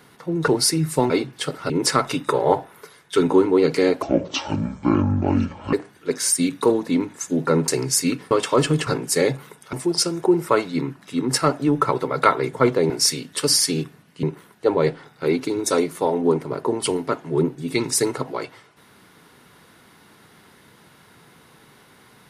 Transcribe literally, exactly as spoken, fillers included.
通告施放喺出行檢測結果。儘管每日嘅確診病例喺歷史高點附近城市在採取出行者放寬新冠肺炎檢測要求同埋隔離規定時出事，因為喺經濟放緩同埋公眾不滿已經升級為